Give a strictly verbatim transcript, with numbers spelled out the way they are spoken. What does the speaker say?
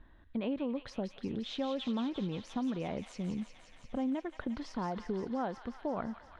And Ada looks like you. She always reminded me of somebody I had seen, but I never could decide who it was before.